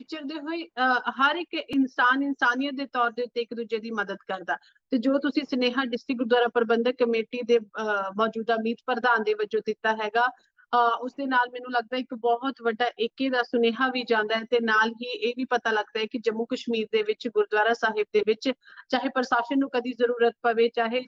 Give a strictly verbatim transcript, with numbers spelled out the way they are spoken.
ਵਿਚਰਦੇ ਹੋਏ ਹਰ ਇੱਕ ਇਨਸਾਨ ਇਨਸਾਨੀਅਤ ਦੇ ਤੌਰ ਦੇ ਉੱਤੇ ਇੱਕ ਦੂਜੇ ਦੀ ਮਦਦ ਕਰਦਾ। ਤੇ ਜੋ ਤੁਸੀਂ ਸੁਨੇਹਾ ਡਿਸਟ੍ਰਿਕਟ ਗੁਰਦੁਆਰਾ ਪ੍ਰਬੰਧਕ ਕਮੇਟੀ ਦੇ ਮੌਜੂਦਾ ਮੀਤ ਪ੍ਰਧਾਨ ਦੇ ਵਜੋਂ ਦਿੱਤਾ ਹੈਗਾ, ਉਸ ਦੇ ਨਾਲ ਮੈਨੂੰ ਲੱਗਦਾ ਇੱਕ ਬਹੁਤ ਵੱਡਾ ਏਕੇ ਦਾ ਸੁਨੇਹਾ ਵੀ ਜਾਂਦਾ ਹੈ ਤੇ ਨਾਲ ਹੀ ਇਹ ਵੀ ਪਤਾ ਲੱਗਦਾ ਹੈ ਕਿ ਜੰਮੂ ਕਸ਼ਮੀਰ ਦੇ ਵਿੱਚ ਗੁਰਦੁਆਰਾ ਸਾਹਿਬ ਦੇ ਵਿੱਚ ਚਾਹੇ ਪ੍ਰਸ਼ਾਸਨ ਨੂੰ ਕਦੀ ਜ਼ਰੂਰਤ ਪਵੇ, ਚਾਹੇ